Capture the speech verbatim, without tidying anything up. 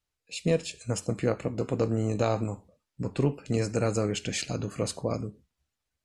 "Śmierć nastąpiła prawdopodobnie niedawno, bo trup nie zdradzał jeszcze śladów rozkładu."